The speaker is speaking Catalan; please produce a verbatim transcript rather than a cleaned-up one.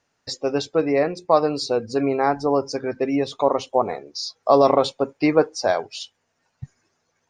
La resta d'expedients poden ser examinats a les secretaries corresponents, a les respectives seus.